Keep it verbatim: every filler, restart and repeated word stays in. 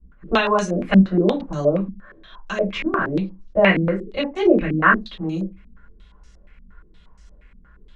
If I wasn't such an old fellow, I'd try. That is, if anybody asked me.